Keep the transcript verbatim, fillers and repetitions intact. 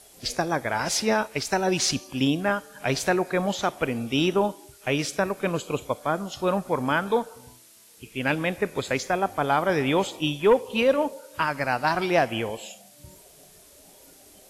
Ahí está la gracia, ahí está la disciplina, ahí está lo que hemos aprendido, ahí está lo que nuestros papás nos fueron formando. Y finalmente, pues ahí está la palabra de Dios. Y yo quiero agradarle a Dios.